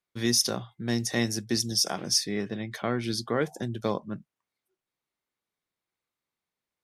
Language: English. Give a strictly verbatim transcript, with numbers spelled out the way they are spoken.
Vista maintains a business atmosphere that encourages growth and development.